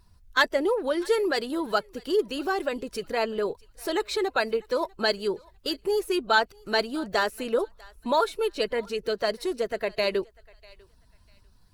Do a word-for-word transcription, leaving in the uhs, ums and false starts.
అతను ఉల్జన్ మరియు వక్త్ కి దీవార్ వంటి చిత్రాలలో సులక్షణ పండిట్తో మరియు ఇత్నీ సి బాత్ మరియు దాసీలో మౌష్మీ ఛటర్జీతో తరచూ జతకట్టాడు.